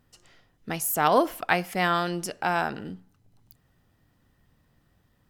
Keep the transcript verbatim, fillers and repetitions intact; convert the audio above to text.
myself. I found um,